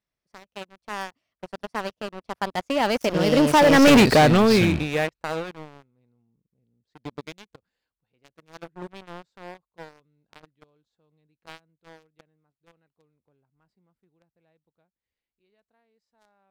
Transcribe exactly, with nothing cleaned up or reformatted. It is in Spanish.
sabes que hay mucha, vosotros sabéis que hay mucha fantasía a veces, sí, ¿no? He triunfado sí, en América, sí, sí, ¿no? Sí. Y, y ha estado en un, en un sitio pequeñito. Pues ella tenía los luminosos con Al Jolson, Eddie Cantor, Janet McDonald, con, con las máximas figuras de la época. Y ella trae esa,